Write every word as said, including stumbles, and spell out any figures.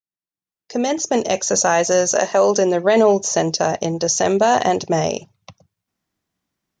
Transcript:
Commencement exercises are held in the Reynolds Centre in December and May.